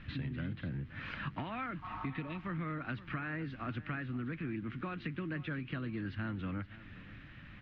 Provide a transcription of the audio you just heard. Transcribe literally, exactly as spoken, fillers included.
Saint Valentine. Or you could offer her as prize as a prize on the Rickety Wheel, but for God's sake, don't let Jerry Kelly get his hands on her.